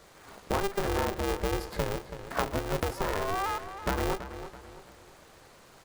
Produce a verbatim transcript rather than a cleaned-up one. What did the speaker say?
One can imagine these two, coupled with the sound, running up